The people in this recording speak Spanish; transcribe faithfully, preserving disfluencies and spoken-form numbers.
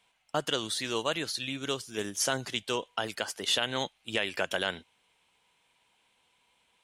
Ha traducido varios libros del sánscrito al castellano y al catalán.